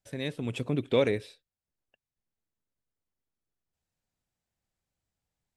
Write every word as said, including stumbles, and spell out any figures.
hacen eso, muchos conductores.